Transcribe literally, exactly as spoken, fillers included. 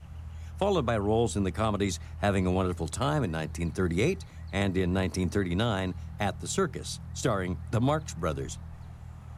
followed by roles in the comedies Having a Wonderful Time in nineteen thirty-eight and in nineteen thirty-nine At the Circus, starring the Marx Brothers.